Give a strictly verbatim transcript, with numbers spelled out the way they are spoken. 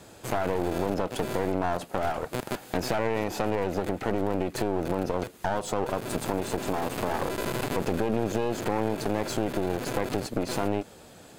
Friday with winds up to thirty miles per hour. And Saturday and Sunday is looking pretty windy too, with winds also up to twenty-six miles per hour. But the good news is, going into next week, it is expected to be sunny